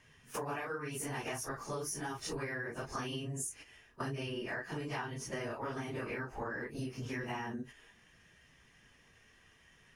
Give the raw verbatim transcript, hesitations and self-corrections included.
for whatever reason, I guess we're close enough to where the planes, when they are coming down into the Orlando airport, you can hear them